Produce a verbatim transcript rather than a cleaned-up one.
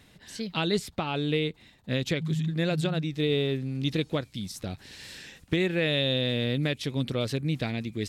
sì. alle spalle, eh, cioè nella zona di, tre, di trequartista, per eh, il match contro la Salernitana di,